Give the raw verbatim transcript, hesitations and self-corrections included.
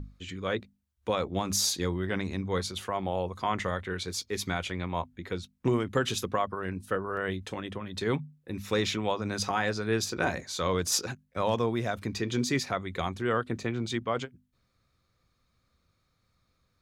as you like. But once, you know, we're getting invoices from all the contractors, it's it's matching them up, because when we purchased the property in February twenty twenty-two, inflation wasn't as high as it is today. So it's, although we have contingencies, have we gone through our contingency budget?